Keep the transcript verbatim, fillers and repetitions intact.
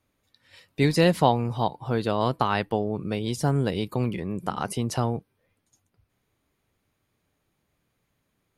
表姐放學去咗大埔美新里公園打韆鞦